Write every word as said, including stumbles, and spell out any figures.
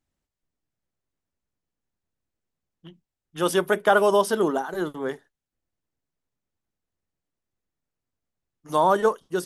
Yo siempre cargo dos celulares, güey. No, yo, yo